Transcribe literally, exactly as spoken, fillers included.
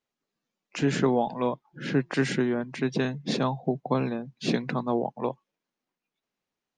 知识网络是知识元之间相互关联形成的网络